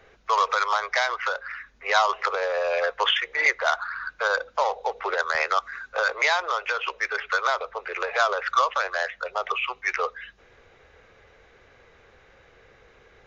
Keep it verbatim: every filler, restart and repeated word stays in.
dove per mancanza di altre possibilità eh, o, oppure meno. Eh, mi hanno già subito esternato, appunto il legale Scrofani mi ha esternato subito